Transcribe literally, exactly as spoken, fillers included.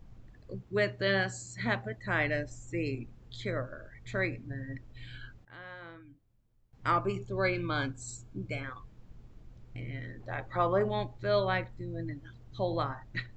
with this hepatitis C cure treatment, um, I'll be three months down, and I probably won't feel like doing a whole lot.